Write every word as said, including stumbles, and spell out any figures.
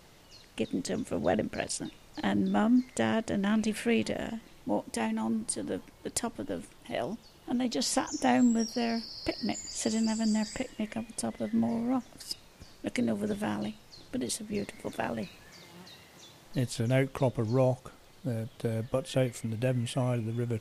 given to them for a wedding present. And Mum, Dad and Auntie Frida walked down onto the, the top of the hill, and they just sat down with their picnic, sitting having their picnic on the top of more rocks, looking over the valley. But it's a beautiful valley. It's an outcrop of rock that uh, butts out from the Devon side of the River